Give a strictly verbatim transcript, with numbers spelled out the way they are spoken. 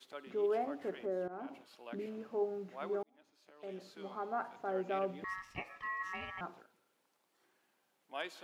Joanne Capera, Lee Hong Jiong, and Muhammad Faisal bin.